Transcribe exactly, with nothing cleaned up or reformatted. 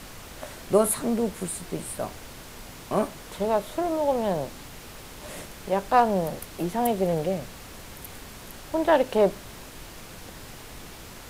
너 상도 볼 수도 있어. 어? 제가 술 먹으면 약간 이상해지는 게 혼자 이렇게